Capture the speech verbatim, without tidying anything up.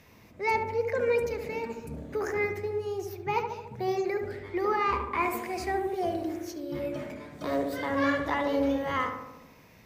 La pluie, comment tu fais pour rentrer dans les subètes? Mais l'eau, l'eau elle, elle se réchauffe et elle est liquide. Elle, ça monte dans les nuages.